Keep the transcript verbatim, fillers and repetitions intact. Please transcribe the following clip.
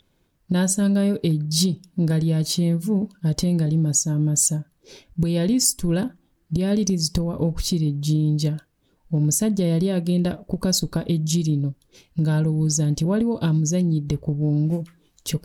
n'asangayo eggi nga lya kyenvu ate nga limasaamasa. Bwe yalisitula lyali lizitowa okukira ejjinja. Omusajja yali agenda kukasuka eggi lino ng'alowooza nti waliwo amuzannyidde ku bwongo.